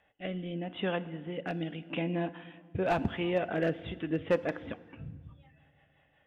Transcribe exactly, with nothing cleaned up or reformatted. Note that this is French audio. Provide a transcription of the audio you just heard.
Elle est naturalisée américaine peu après à la suite de cette action.